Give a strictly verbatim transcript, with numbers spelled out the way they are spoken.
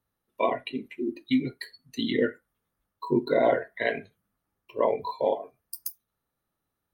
Bark include elk, deer, cougar, and pronghorn.